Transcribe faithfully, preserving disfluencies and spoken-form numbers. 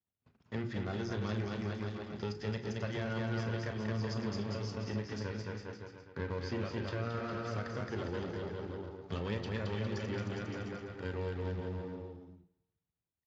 En finales de mayo, entonces tiene que estar ya muy cerca, unos dos años, tiene que ser. Pero sí, la fecha exacta que la voy a, la voy a checar, voy a investigar, pero